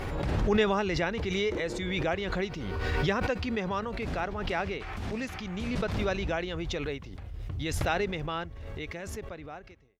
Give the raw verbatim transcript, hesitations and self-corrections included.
उन्हें वहां ले जाने के लिए एसयूवी गाड़ियां खड़ी थीं। यहां तक कि मेहमानों के कारवां के आगे पुलिस की नीली बत्ती वाली गाड़ियां भी चल रही थी। ये सारे मेहमान एक ऐसे परिवार के थे